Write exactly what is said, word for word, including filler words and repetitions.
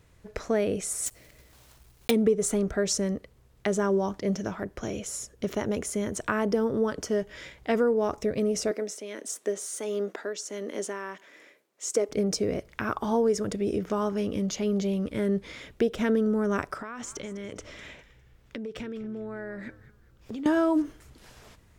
place and be the same person as I walked into the hard place, if that makes sense. I don't want to ever walk through any circumstance the same person as I stepped into it. I always want to be evolving and changing and becoming more like Christ in it and becoming more, you know,